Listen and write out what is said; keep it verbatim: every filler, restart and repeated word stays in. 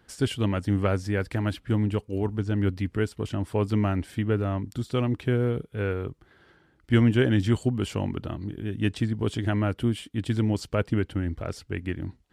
خسته شدم از این وضعیت که همش بیام اینجا قور بزنم یا دیپرس باشم، فاز منفی بدم. دوست دارم که بیام اینجا انرژی خوب به شما بدم، یه چیزی باشه که همه توش یه چیز مثبتی بتونیم پس بگیریم.